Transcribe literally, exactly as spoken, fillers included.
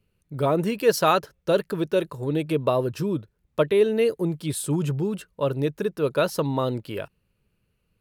गांधी के साथ तर्क वितर्क होने के बावजूद, पटेल ने उनकी सूझबूझ और नेतृत्व का सम्मान किया।